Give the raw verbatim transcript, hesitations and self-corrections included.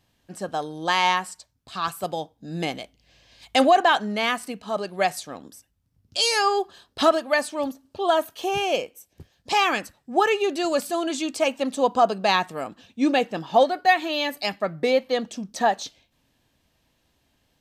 until the last possible minute. And what about nasty public restrooms? Ew, public restrooms plus kids. Parents, what do you do as soon as you take them to a public bathroom? You make them hold up their hands and forbid them to touch